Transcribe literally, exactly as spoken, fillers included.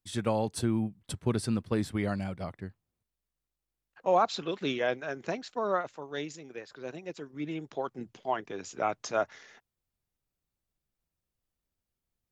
it all to to put us in the place we are now, Doctor? Oh, absolutely, and and thanks for uh, for raising this, because I think it's a really important point. Is that uh,